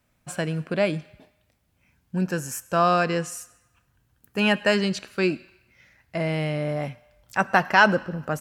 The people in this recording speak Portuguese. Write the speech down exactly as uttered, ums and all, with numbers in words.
passarinho por aí. Muitas histórias. Tem até gente que foi é, atacada por um passarinho.